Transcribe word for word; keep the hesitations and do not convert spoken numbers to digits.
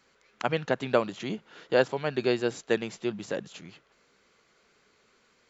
I mean cutting down the tree. Yeah, as for mine, the guy is just standing still beside the tree.